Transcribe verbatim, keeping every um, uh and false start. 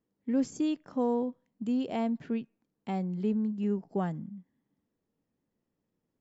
Lucy Koh D N Pritt and Lim Yew Kuan